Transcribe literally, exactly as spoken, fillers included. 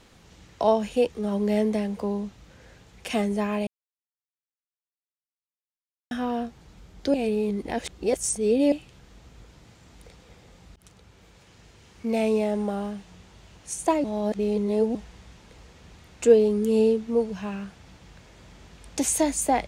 အော်ဟစ်ငေါငန်းတန်ကိုခံစားတယ်ဟာတွေ့ရင်ရက်စီရနိုင်ရမှာစိုက်တော်ဒီနေတွေ့ငေးမှုဟာတဆက်ဆက်